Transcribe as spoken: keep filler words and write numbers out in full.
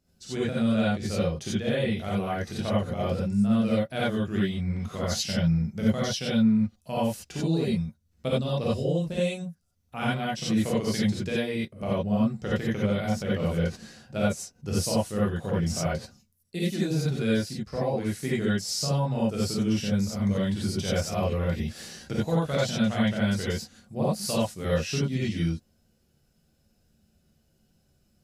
with another episode. Today I'd like to talk about another evergreen question, the question of tooling, but not the whole thing. I'm actually focusing today about one particular aspect of it, that's the software recording side. If you listen to this, you probably figured some of the solutions I'm going to suggest out already. But the core question I'm trying to answer is, what software should you use